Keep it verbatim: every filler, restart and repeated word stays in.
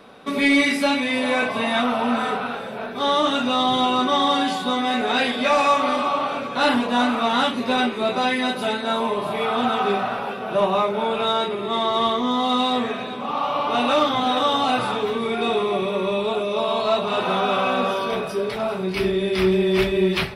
في سبية يوم هذا ما عشت من أيام أهدا وعقدا وبيتا له في عنقي لا أقول النار ولا أزول أبدا.